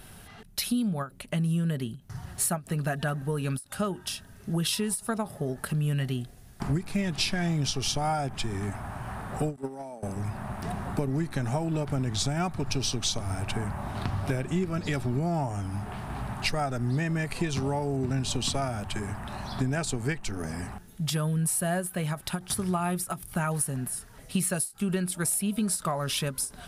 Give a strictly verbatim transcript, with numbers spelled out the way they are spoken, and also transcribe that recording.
Teamwork and unity, something that Doug Williams' coach wishes for the whole community. We can't change society overall, but we can hold up an example to society that even if one try to mimic his role in society, then that's a victory. Jones says they have touched the lives of thousands. He says students receiving scholarships